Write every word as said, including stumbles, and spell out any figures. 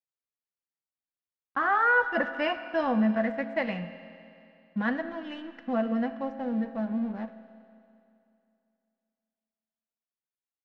Ah, perfecto, me parece excelente. Mándame un link o alguna cosa donde podamos jugar.